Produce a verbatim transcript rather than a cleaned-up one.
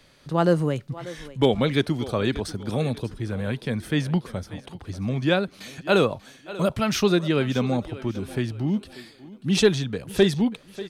Dois l'avouer. Bon, malgré tout, vous travaillez pour cette grande entreprise américaine, Facebook, enfin, c'est une entreprise mondiale. Alors, on a plein de choses à dire, évidemment, à propos de Facebook. Michel Gilbert, Facebook,